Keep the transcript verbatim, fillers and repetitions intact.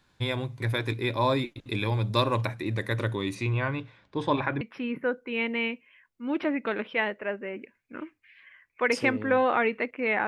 هي ممكن كفاءة الاي اي اللي هو متدرب تحت ايد دكاترة كويسين يعني توصل لحد. Hechizo tiene mucha psicología detrás de ellos, ¿no? Por Sí. ejemplo, ahorita que